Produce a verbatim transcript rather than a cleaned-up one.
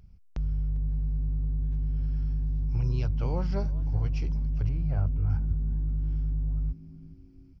Мне тоже очень приятно.